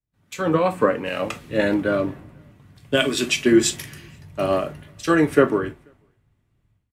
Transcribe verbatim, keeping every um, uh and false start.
turned off right now, and um, that was introduced uh, starting February.